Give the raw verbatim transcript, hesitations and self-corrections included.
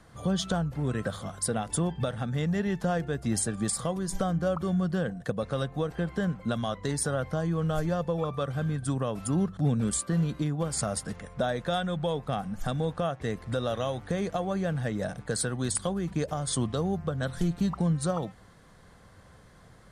خۆشتان بورێک دەخوات سناتۆ بەرهەمهێنەری تایبەتی سرویس خەوی ستاندارد و مدرن کە بە کەڵک وەرگرتن لە مادەی سەرەتایی و نایابەوە بەرهەمی جوورا و جوور بۆ نووستنی ئێوە ساز دەکرد. دایکان و باوکان هەموو کاتێک دڵە ڕاوکەی ئەوەیان هەیە کە سرویس خەوێکی ئاسوودە و بە نرخێکی گونجاو